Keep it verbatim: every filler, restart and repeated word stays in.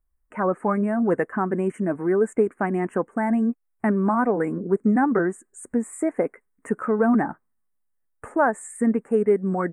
California, with a combination of real estate financial planning and modeling with numbers specific to Corona, plus syndicated more